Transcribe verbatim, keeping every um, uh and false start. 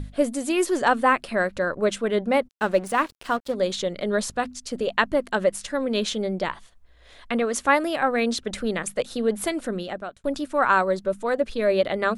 His disease was of that character which would admit of exact calculation in respect to the epoch of its termination in death. And it was finally arranged between us that he would send for me about twenty-four hours before the period announced